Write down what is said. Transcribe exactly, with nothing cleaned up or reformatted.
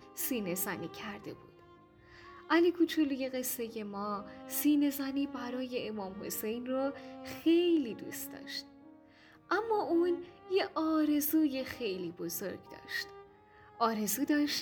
سینه زنی کرده بود. علی کوچولوی قصه ما سینه زنی برای امام حسین رو خیلی دوست داشت. اما اون یه آرزوی خیلی بزرگ داشت. آرزو داشت